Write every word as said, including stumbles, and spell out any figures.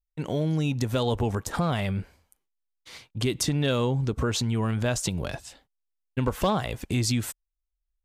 can only develop over time. Get to know the person you are investing with. Number five is you